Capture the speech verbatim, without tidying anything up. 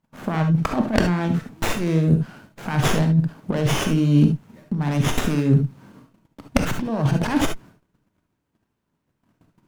from corporate life to fashion, where she managed to explore her passion.